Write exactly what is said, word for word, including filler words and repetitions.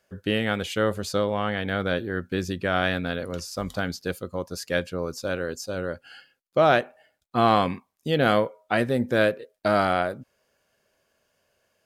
being on the show for so long. I know that you're a busy guy and that it was sometimes difficult to schedule, et cetera, et cetera. But, um, you know, I think that uh,